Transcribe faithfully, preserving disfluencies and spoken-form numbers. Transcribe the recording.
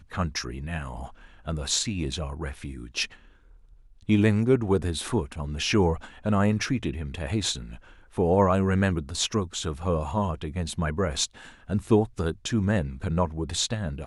country now, and the sea is our refuge." He lingered with his foot on the shore, and I entreated him to hasten, for I remembered the strokes of her heart against my breast, and thought that two men could not withstand a